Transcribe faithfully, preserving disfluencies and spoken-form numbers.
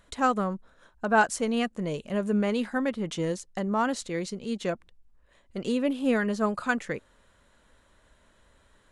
tell them about Saint Anthony and of the many hermitages and monasteries in Egypt, and even here in his own country.